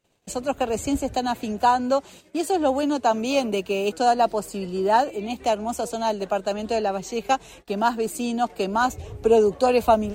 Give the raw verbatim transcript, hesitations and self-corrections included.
Otros que recién se están afincando, y eso es lo bueno también de que esto da la posibilidad en esta hermosa zona del departamento de La Valleja que más vecinos, que más productores familiares